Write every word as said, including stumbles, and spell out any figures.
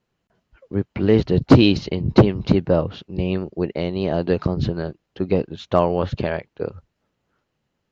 Replace the "T's" in Tim Tebow's name with any other consonant to get the Star Wars character.